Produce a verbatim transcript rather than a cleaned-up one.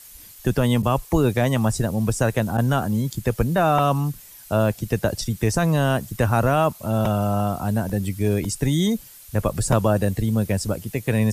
Tuan-tuan yang bapa kan, yang masih nak membesarkan anak ni, kita pendam, uh, kita tak cerita sangat. Kita harap uh, anak dan juga isteri dapat bersabar dan terimakan, sebab kita kena